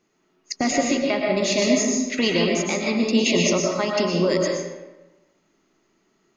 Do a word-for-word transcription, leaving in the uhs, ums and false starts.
Specific definitions, freedoms, and limitations of fighting words.